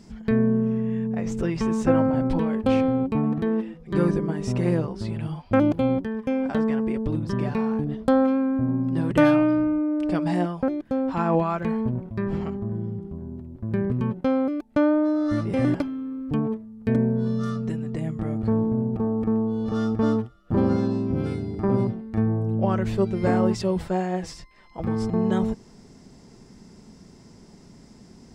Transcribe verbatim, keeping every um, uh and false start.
I still used to sit on my porch and go through my scales, you know. I was gonna be a blues god, no doubt. Come hell, high water. Yeah. Then the dam broke. Water filled the valley so fast, almost nothing.